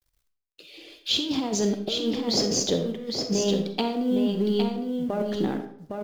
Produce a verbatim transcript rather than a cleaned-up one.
She has an older sister named Annie V. Berkner.